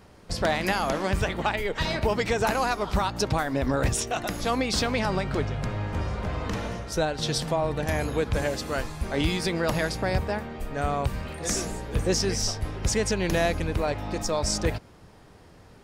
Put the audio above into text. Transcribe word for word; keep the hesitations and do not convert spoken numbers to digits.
I know. Everyone's like, why are you? Well, because I don't have a prop department, Marissa. Show me, show me how Link would do. So that's just follow the hand with the hairspray. Are you using real hairspray up there? No. This is, this, this is, this gets on your neck and it like gets all sticky.